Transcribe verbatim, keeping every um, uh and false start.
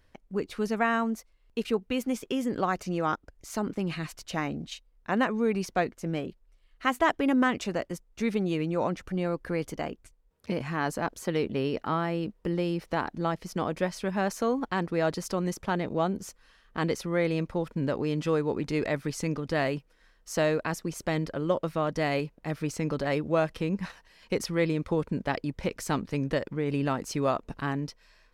which was around, if your business isn't lighting you up, something has to change. And that really spoke to me. Has that been a mantra that has driven you in your entrepreneurial career to date? It has, absolutely. I believe that life is not a dress rehearsal and we are just on this planet once. And it's really important that we enjoy what we do every single day. So as we spend a lot of our day, every single day, working, it's really important that you pick something that really lights you up. And